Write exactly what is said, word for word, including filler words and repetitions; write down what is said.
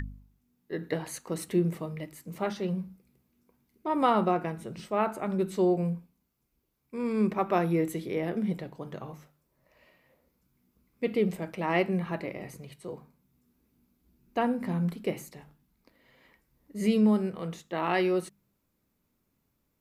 das Kostüm vom letzten Fasching. Mama war ganz in Schwarz angezogen. Papa hielt sich eher im Hintergrund auf. Mit dem Verkleiden hatte er es nicht so. Dann kamen die Gäste. Simon und Darius